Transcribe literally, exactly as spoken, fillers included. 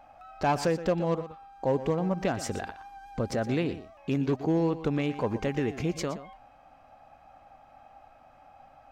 ତା ସହିତ ମୋର କୌତୁହଳ ମଧ୍ୟ ଆସିଲା। ପଚାରିଲି, ଇନ୍ଦୁକୁ ତୁମେ ଏଇ କବିତାଟି ଦେଖେଇଛ?